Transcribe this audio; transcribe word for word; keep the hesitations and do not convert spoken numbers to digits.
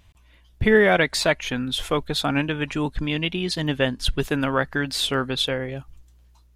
Periodic sections focus on individual communities and events within the Records service area.